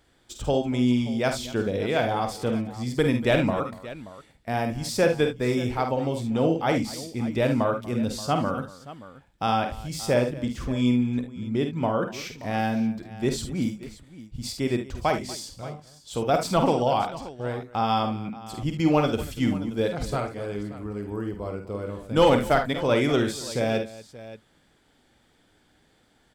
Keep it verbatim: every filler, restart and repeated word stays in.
told me yesterday, I asked him, because he's been in Denmark, and he said that they have almost no ice in Denmark in the summer. Uh, he said between mid-March and this week, he skated twice. So that's not a lot. Right. Um, so he'd be one of the few that... That's not a guy that would really worry about it, though, I don't think. No, in fact, Nikolai Ehlers said...